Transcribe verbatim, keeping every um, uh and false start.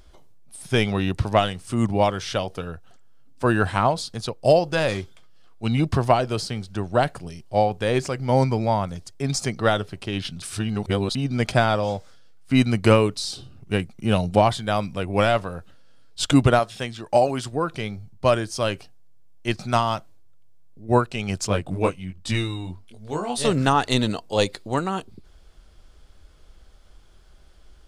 thing where you're providing food, water, shelter for your house. And so all day, when you provide those things directly all day, it's like mowing the lawn. It's instant gratification. Feeding, feeding the cattle, feeding the goats, like, you know, washing down, like whatever, scooping out the things. You're always working, but it's like, it's not working. It's like what you do. We're also yeah. not in an, like, we're not